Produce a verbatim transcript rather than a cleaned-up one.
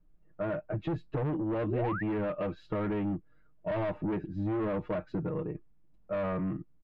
Uh, I just don't love the idea of starting off with zero flexibility. Um,